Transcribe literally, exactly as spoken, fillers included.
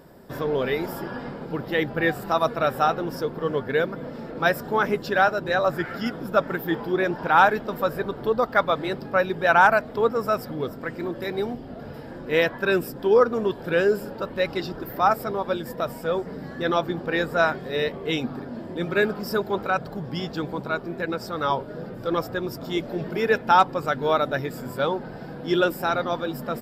São Lourenço, porque a empresa estava atrasada no seu cronograma, mas com a retirada dela, as equipes da prefeitura entraram e estão fazendo todo o acabamento para liberar a todas as ruas, para que não tenha nenhum é, transtorno no trânsito até que a gente faça a nova licitação e a nova empresa é, entre. Lembrando que isso é um contrato com o B I D, é um contrato internacional, então nós temos que cumprir etapas agora da rescisão e lançar a nova licitação.